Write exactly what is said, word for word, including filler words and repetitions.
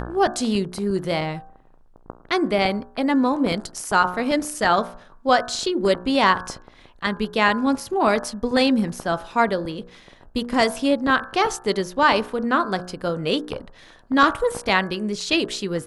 What do you do there?" And then in a moment saw for himself what she would be at, and began once more to blame himself heartily, because he had not guessed that his wife would not like to go naked, notwithstanding the shape she was